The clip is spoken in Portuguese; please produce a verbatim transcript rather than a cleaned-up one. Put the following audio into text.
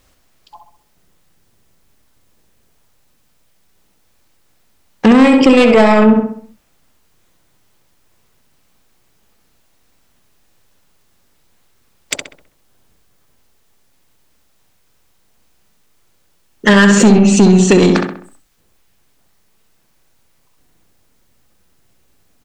Ai, que legal. Ah, sim, sim, sei.